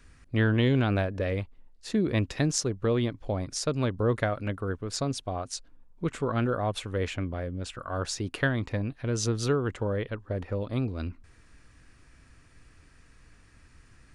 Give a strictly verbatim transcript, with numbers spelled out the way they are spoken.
Near noon on that day, two intensely brilliant points suddenly broke out in a group of sunspots, which were under observation by Mister R C Carrington at his observatory at Red Hill, England.